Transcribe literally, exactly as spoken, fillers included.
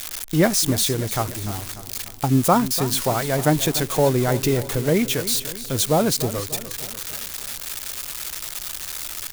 Yes, Monsieur le Cardinal. And that is why I venture to call the idea courageous as well as devoted.